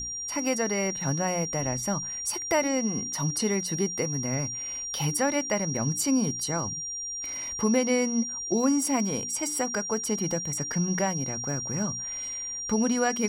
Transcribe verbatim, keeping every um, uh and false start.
사계절의 변화에 따라서 색다른 정취를 주기 때문에 계절에 따른 명칭이 있죠. 봄에는 온 산이 새싹과 꽃에 뒤덮여서 금강이라고 하고요. 봉우리와 개